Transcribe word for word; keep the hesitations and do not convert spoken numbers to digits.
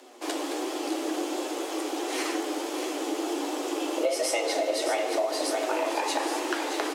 This essentially just reinforces the cloud pressure.